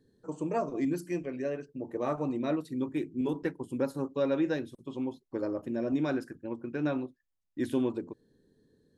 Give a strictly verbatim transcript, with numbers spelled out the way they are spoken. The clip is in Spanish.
acostumbrado. Y no es que en realidad eres como que vago ni malo, sino que no te acostumbras a toda la vida y nosotros somos, pues a la final, animales que tenemos que entrenarnos y somos de